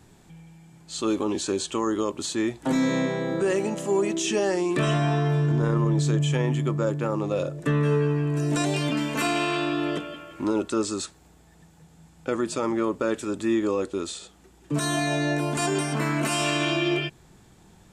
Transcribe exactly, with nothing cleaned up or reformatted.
So like when you say story, go up to C, begging for your change, and then when you say change, you go back down to that. And then it does this, every time you go back to the D, you go like this.